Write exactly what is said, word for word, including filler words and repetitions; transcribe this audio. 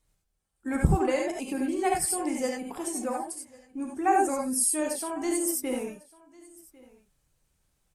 Le problème est que l'inaction des années précédentes nous place dans une situation désespérée.